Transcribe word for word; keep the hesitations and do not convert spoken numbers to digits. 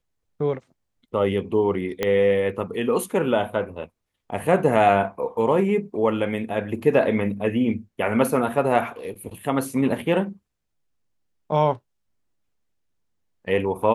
دور. طيب دوري. آه طب الأوسكار اللي أخدها، أخدها قريب ولا من قبل كده، من قديم؟ يعني مثلا أخدها في الخمس سنين الأخيرة؟ اه. حلو